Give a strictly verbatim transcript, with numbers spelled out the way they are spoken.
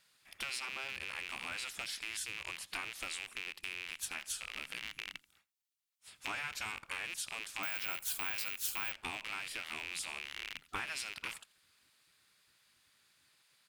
sammeln, in ein Gehäuse verschließen und dann versuchen, mit ihnen die Zeit zu überwinden. Voyager eins und Voyager zwei sind zwei baugleiche Raumsonden. Beide sind acht